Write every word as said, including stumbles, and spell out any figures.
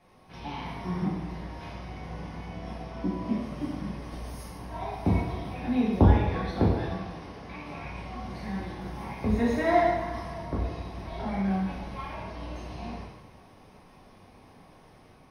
I need light or something. Is this it?